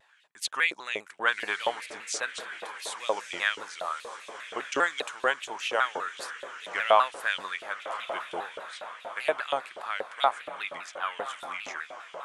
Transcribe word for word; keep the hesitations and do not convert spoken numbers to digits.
Its great length rendered it almost insensible to the swell of the Amazon, but during the torrential showers, the Garral family had to keep indoors. They had to occupy profitably these hours of leisure.